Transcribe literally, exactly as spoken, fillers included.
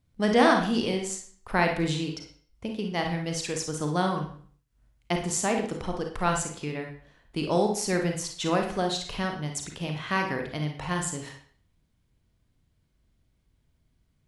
"Madame, he is!" cried Brigitte, thinking that her mistress was alone. At the sight of the public prosecutor, the old servant's joy-flushed countenance became haggard and impassive.